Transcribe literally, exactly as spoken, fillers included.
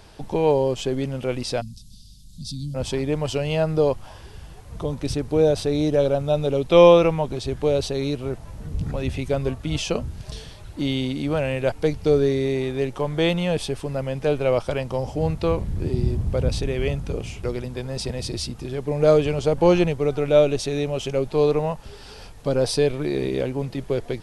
Poco se vienen realizando. Así que bueno, seguiremos soñando con que se pueda seguir agrandando el autódromo, que se pueda seguir modificando el piso. Y, y bueno, en el aspecto de, del convenio es fundamental trabajar en conjunto eh, para hacer eventos, lo que la Intendencia necesite. O sea, por un lado ellos nos apoyen y por otro lado les cedemos el autódromo para hacer eh, algún tipo de espectáculo.